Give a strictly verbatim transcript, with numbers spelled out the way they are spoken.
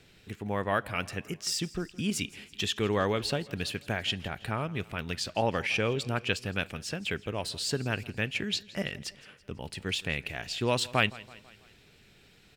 For more of our content, it's super easy. Just go to our website, the misfit faction dot com. You'll find links to all of our shows, not just M F Uncensored, but also Cinematic Adventures and the Multiverse Fancast. You'll also find